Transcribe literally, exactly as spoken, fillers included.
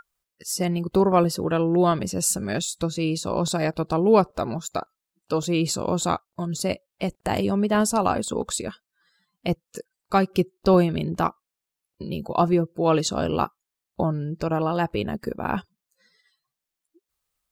sen niin kuin turvallisuuden luomisessa myös tosi iso osa ja tota luottamusta tosi iso osa on se, että ei ole mitään salaisuuksia. Että kaikki toiminta niin kuin aviopuolisoilla on todella läpinäkyvää.